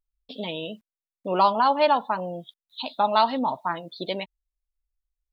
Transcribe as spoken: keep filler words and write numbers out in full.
ไหนหนูลองเล่าให้เราฟังให้ลองเล่าให้หมอฟังอีกทีได้ไหม